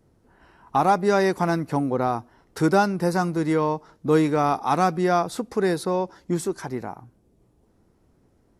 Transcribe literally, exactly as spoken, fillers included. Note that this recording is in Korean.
아라비아에 관한 경고라. 드단 대장들이여 너희가 아라비아 수풀에서 유숙하리라.